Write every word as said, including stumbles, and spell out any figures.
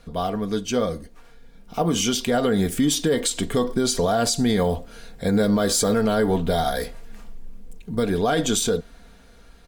the bottom of the jug. I was just gathering a few sticks to cook this last meal, and then my son and I will die." But Elijah said,